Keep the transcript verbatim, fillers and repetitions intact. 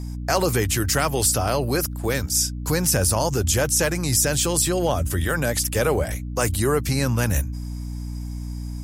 Elevate your travel style with Quince. Quince has all the jet-setting essentials you'll want for your next getaway, like European linen,